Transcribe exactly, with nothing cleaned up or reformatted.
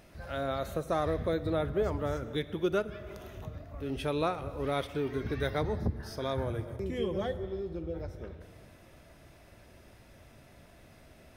আস্তে আস্তে আরও কয়েকজন আসবে, আমরা গেট টুগেদার, তো ইনশাল্লাহ ওরা আসলে ওদেরকে দেখাবো। আসসালামু আলাইকুম।